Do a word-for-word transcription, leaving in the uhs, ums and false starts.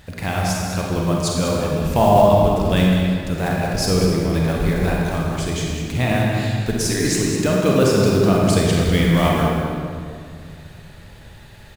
Cast a couple of months ago in the fall. I'll put the link to that episode if you want to go hear that conversation, you can. But seriously, don't go listen to the conversation between Robert